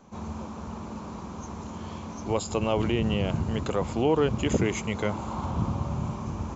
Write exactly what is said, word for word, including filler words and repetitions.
восстановление микрофлоры кишечника